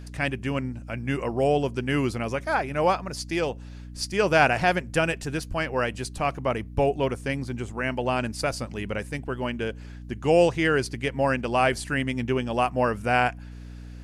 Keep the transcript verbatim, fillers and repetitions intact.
kind of doing a new a roll of the news, and I was like, ah, you know what? I'm going to steal steal that. I haven't done it to this point where I just talk about a boatload of things and just ramble on incessantly, but I think we're going to, the goal here is to get more into live streaming and doing a lot more of that.